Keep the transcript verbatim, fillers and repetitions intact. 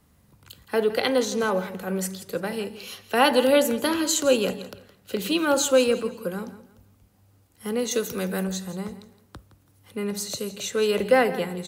هادو كأن الجناوح متاع المسكيتو باهي. فهادو الهيرز متاعها شويه في الفيميل شويه بكره. هنا شوف ما يبانوش هنا هنا نفس الشيء شويه رقاق يعني